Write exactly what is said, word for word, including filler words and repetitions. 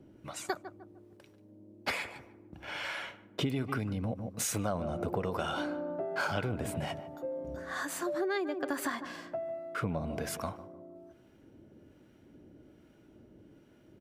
ます。桐生君にも素直なところがあるんですね。遊ばないでください。不満ですか？